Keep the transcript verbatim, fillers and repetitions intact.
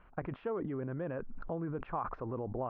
I could show it you in a minute, only the chalk's a little blunt.